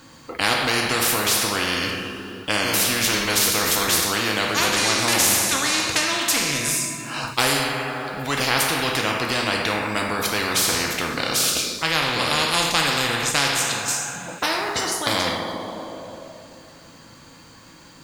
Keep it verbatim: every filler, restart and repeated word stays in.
App made their first three, and usually missed their first three, and everybody went home. Three penalties. I would have to look it up again. I don't remember if they were saved or missed. I gotta look. I'll, I'll find it later, because that's just... I would just like um, to...